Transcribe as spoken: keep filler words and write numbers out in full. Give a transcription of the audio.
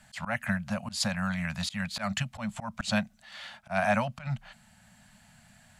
record that was set earlier this year. It's down two point four percent uh, at open.